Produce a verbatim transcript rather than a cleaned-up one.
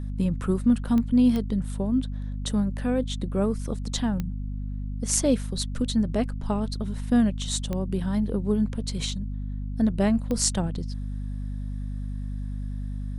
The improvement company had been formed to encourage the growth of the town. A safe was put in the back part of a furniture store behind a wooden partition, and a bank was started.